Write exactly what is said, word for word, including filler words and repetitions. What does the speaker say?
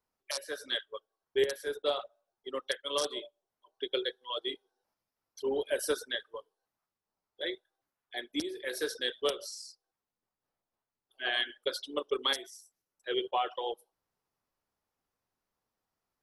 assess network. They assess the you know technology, optical technology through assess network, right? And these assess networks and customer premise have a part of